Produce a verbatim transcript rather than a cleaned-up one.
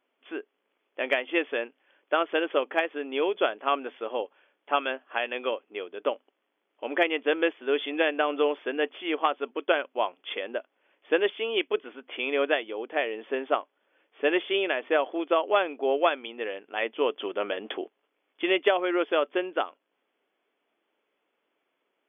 字。但感谢神，当神的手开始扭转他们的时候，他们还能够扭得动。我们看见整本使徒行传当中，神的计划是不断往前的，神的心意不只是停留在犹太人身上，神的心意乃是要呼召万国万民的人来做主的门徒。今天教会若是要增长，